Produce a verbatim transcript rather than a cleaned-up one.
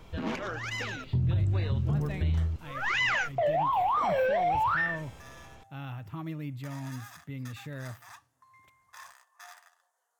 That on earth, fish, good whales were man. I, I didn't before was how uh, Tommy Lee Jones, being the sheriff,